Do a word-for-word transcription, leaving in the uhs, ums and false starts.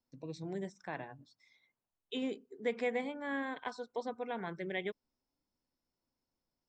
porque son muy descarados. Y de que dejen a, a su esposa por la amante, mira, yo